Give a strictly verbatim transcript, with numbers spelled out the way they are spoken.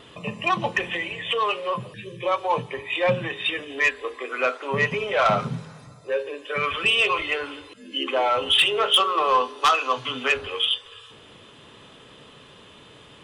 El tramo que se hizo no es un tramo especial de cien metros, pero la tubería entre el río y, el, y la usina son los más de dos mil metros.